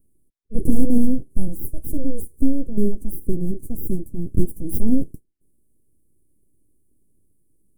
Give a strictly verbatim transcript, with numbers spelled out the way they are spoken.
The Guyana is Switzerland's third largest financial center after Zurich,